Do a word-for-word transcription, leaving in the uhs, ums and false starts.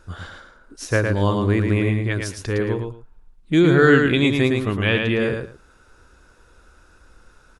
said Longley, leaning against the table. You heard anything from Ed yet?